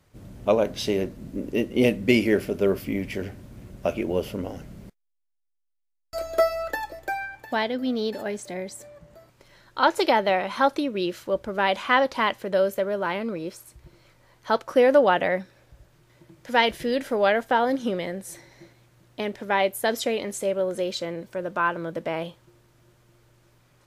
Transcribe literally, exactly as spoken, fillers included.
I like to see it, it, it be here for their future like it was for mine. Why do we need oysters? Altogether, a healthy reef will provide habitat for those that rely on reefs, help clear the water, provide food for waterfowl and humans, and provide substrate and stabilization for the bottom of the bay.